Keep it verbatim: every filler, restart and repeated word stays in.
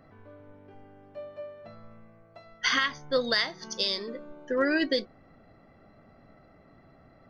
Past the left end, through the